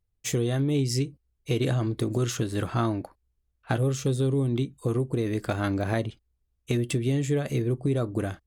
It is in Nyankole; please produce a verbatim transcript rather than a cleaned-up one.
Enshuro y'amaizi eri aha mutwe gw'orushozi ruhango. Hariho orushozi orundi orurikureebeka hangahari. Ebicu by'enjura ebirikwiragura